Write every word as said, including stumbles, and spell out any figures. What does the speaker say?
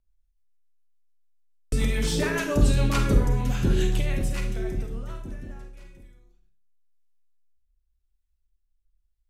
Shadows in my room, can't take back the love that I